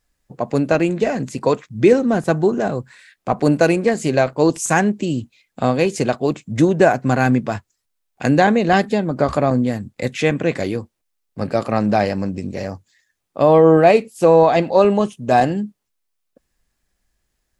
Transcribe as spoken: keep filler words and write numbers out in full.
papunta rin dyan. Si Coach Vilma sa Bulao, papunta rin dyan. Sila Coach Santi, okay? Sila Coach Judah at marami pa. Ang dami, lahat yan, magkakrown yan. At syempre kayo, magkakrown diamond din kayo. Alright, so I'm almost done.